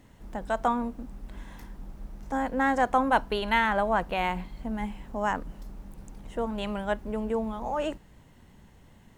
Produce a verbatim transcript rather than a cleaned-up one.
แต่ก็ต้องน่าจะต้องแบบปีหน้าแล้วว่ะแกใช่ไหมเพราะว่าช่วงนี้มันก็ยุ่งๆแล้วโอ้ย